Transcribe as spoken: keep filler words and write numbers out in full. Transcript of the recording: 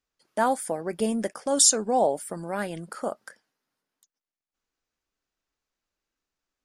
Balfour regained the closer role from Ryan Cook.